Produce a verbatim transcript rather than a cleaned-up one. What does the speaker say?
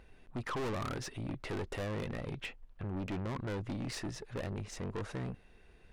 We call ours a utilitarian age, and we do not know the uses of any single thing.